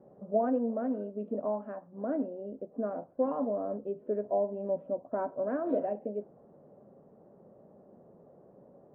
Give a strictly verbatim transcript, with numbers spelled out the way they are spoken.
wanting money, we can all have money. It's not a problem. It's sort of all the emotional crap around it. I think it's